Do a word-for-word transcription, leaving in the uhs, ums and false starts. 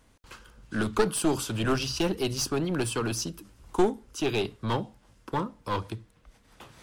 Le code source du logiciel est disponible sur le site co tiret ment point org.